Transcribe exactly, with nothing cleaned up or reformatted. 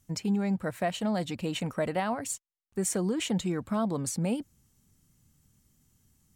continuing professional education credit hours? The solution to your problems may